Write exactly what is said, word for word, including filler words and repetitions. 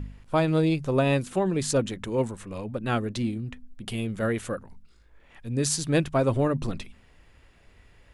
Finally, the lands formerly subject to overflow, but now redeemed, became very fertile, and this is meant by the Horn of Plenty.